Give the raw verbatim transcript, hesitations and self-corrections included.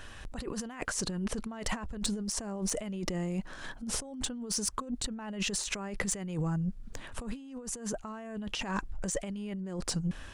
But it was an accident that might happen to themselves any day, and Thornton was as good to manage a strike as anyone, for he was as iron a chap as any in Milton.